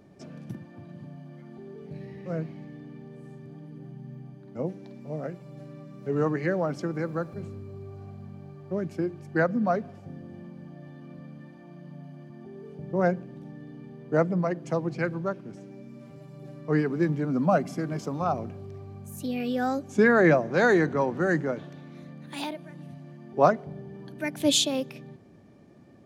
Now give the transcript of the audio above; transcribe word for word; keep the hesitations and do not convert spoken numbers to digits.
Go ahead. No? All right. Maybe over here, want to sit with they have breakfast? Go ahead, sit. Grab the mic. Go ahead. Grab the mic, tell what you had for breakfast. Oh, yeah, we didn't give the mic. Say it nice and loud. Cereal. Cereal. There you go. Very good. I had a breakfast. What? A breakfast shake.